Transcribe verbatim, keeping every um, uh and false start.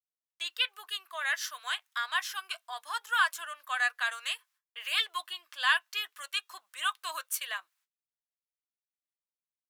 Ticket booking করার সময় আমার সঙ্গে অভদ্র আচরণ করার কারণে রেল বুকিং ক্লার্কটির প্রতি খুব বিরক্ত হচ্ছিলাম।